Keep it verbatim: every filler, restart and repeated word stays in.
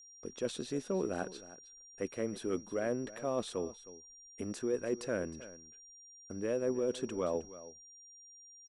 But just as he thought that, they came to a grand castle. Into it they turned, and there they were to dwell.